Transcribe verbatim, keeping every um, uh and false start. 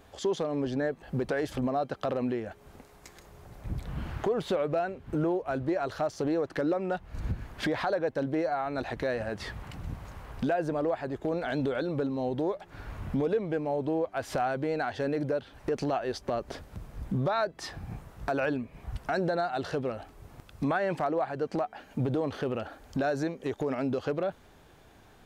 خصوصا أم جنيب بتعيش في المناطق الرملية. كل ثعبان له البيئة الخاصة به، وتكلمنا في حلقة البيئة عن الحكاية هذه. لازم الواحد يكون عنده علم بالموضوع، ملم بموضوع الثعابين عشان يقدر يطلع يصطاد. بعد العلم عندنا الخبرة. ما ينفع الواحد يطلع بدون خبرة، لازم يكون عنده خبرة